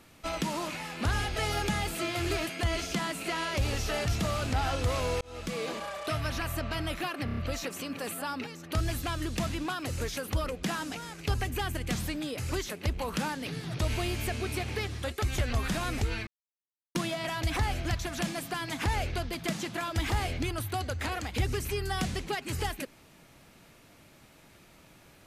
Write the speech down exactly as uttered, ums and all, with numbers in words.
Мати на сім літ нещастя і шишку на лобі. Хто вважає себе негарним, пише всім те саме. Хто не знав любові мами, пише зло руками. Хто так заздрить, аж синіє, пише ти поганий. Хто боїться будь як ти, той топче ногами. Кує рани, гей, легше вже не стане. Гей, то дитячі травми, гей, мінус сто до карми. Якби всі неадекватні стесли